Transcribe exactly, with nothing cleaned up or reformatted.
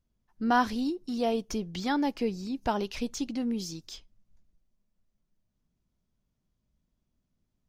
Marie y a été bien accueillie par les critiques de musique.